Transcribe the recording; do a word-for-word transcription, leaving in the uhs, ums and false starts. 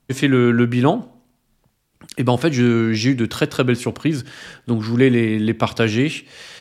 j'ai fait le, le bilan. Et ben en fait, je, j'ai eu de très très belles surprises. Donc je voulais les, les partager.